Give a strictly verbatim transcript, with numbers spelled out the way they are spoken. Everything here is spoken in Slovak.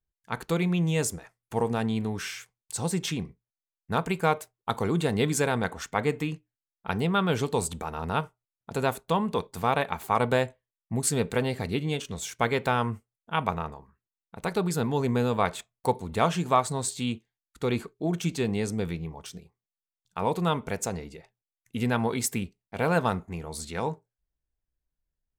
a ktorými nie sme v porovnaní nuž s hocičím. Napríklad, ako ľudia nevyzeráme ako špagety a nemáme žltosť banána, a teda v tomto tvare a farbe musíme prenechať jedinečnosť špagetám a banánom. A takto by sme mohli menovať kopu ďalších vlastností, v ktorých určite nie sme výnimoční. Ale o to nám predsa nejde. Ide nám o istý relevantný rozdiel,